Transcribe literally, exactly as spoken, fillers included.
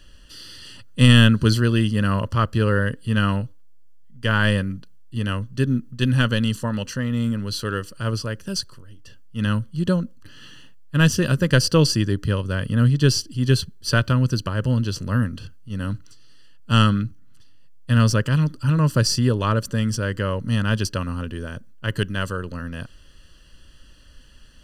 and was really, you know, a popular, you know, guy, and, you know, didn't, didn't have any formal training, and was sort of, I was like, that's great. You know, you don't, and I say, I think I still see the appeal of that. You know, he just, he just sat down with his Bible and just learned, you know? Um, and I was like, I don't, I don't know if I see a lot of things that I go, man, I just don't know how to do that. I could never learn it.